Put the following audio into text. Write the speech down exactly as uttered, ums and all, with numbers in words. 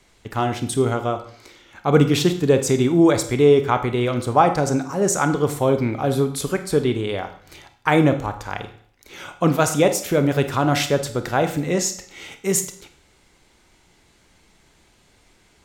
amerikanischen Zuhörer. Aber die Geschichte der C D U, S P D, K P D und so weiter sind alles andere Folgen, also zurück zur D D R. Eine Partei. Und was jetzt für Amerikaner schwer zu begreifen ist, ist,